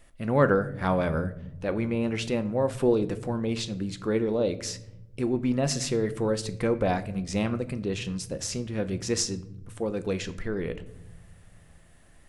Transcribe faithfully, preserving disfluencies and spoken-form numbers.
In order, however, that we may understand more fully the formation of these greater lakes, it will be necessary for us to go back and examine the conditions that seem to have existed before the glacial period.